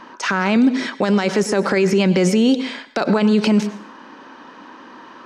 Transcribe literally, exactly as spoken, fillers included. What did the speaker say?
time when life is so crazy and busy, but when you can